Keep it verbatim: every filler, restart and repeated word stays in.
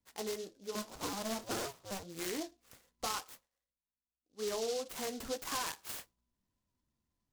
and then your heart will from you, but we all tend to attach